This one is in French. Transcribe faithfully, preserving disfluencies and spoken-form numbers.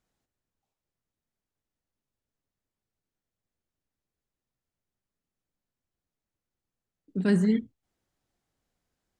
Vas-y.